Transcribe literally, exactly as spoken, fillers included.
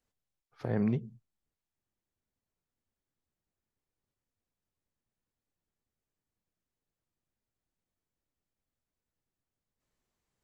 فاهمني؟